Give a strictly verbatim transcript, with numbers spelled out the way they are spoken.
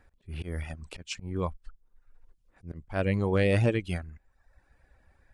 to hear him catching you up and then padding away ahead again.